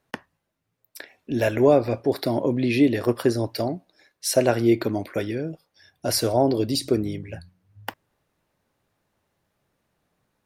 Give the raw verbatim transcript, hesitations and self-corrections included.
La loi va pourtant obliger les représentants, salariés comme employeurs, à se rendre disponibles.